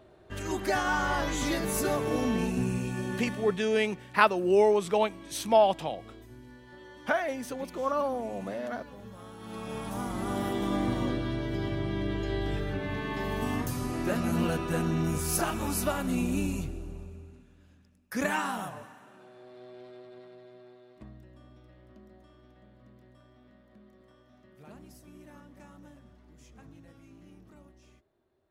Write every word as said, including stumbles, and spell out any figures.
People were doing how the war was going, small talk. Hey, so what's going on, man? I, Tenhle ten samozvaný král.